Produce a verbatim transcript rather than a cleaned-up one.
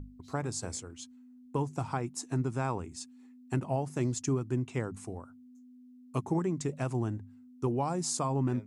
predecessors, both the heights and the valleys, and all things to have been cared for. According to Evelyn, the wise Solomon